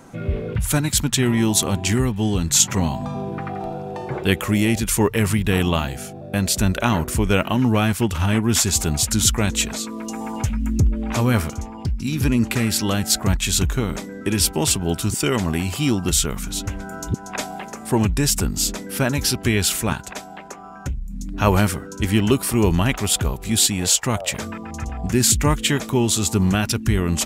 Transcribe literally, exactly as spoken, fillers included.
Phenix materials are durable and strong. They're created for everyday life and stand out for their unrivaled high resistance to scratches. However, even in case light scratches occur, it is possible to thermally heal the surface. From a distance, Phenix appears flat. However, if you look through a microscope, you see a structure. This structure causes the matte appearance